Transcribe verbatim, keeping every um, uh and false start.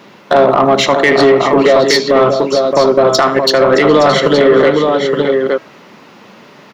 আমার শখের যে ফুল গাছ বা ফুল গাছ আমের চারা এগুলো আসলে এগুলো আসলে